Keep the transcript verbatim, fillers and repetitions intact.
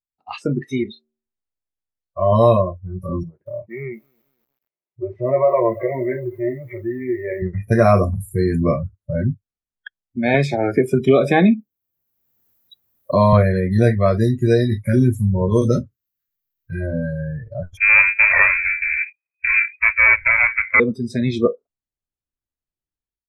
احسن بكتير. اه فهمت قصدك اه. مم. بس انا بقى لو هقارن بين الاثنين فدي يعني محتاجة قعدة حرفيا بقى فاهم. ماشي، هتقفل دلوقتي يعني؟ اه يعني اجيلك بعدين كده يعني نتكلم في الموضوع ده. آه ما تنسانيش بقى.